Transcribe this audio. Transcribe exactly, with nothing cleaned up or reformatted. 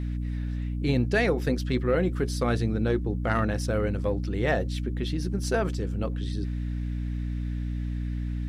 Ian Dale thinks people are only criticising the noble Baroness Owen of Alderley Edge because she's a Conservative and not because she's a